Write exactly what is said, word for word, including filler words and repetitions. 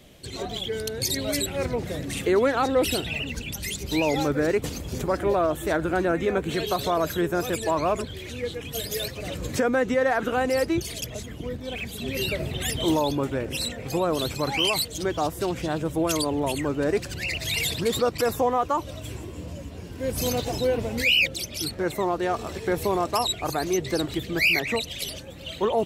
هذيك ايوين ارلوكان. ايوين ارلوكان اللهم بارك تبارك الله. السي عبد الغني راه ديما كيجيب طفرات في لي سي باغابل. الثمن ديالها عبد الغني هادي اللهم بارك زويونه تبارك الله. ميطاسيون شي حاجه زويونه اللهم بارك. بالنسبه للبيرسوناطا البيرسوناطا خويا أربعمية. البيرسوناطا البيرسوناطا أربعمية درهم كيف ما سمعتوا.